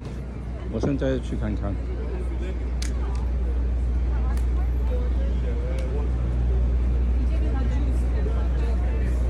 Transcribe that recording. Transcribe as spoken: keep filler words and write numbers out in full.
我现在去看看。